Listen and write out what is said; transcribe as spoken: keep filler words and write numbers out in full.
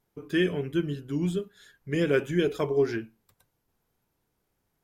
adoptée en deux mille douze, mais elle a dû être abrogée.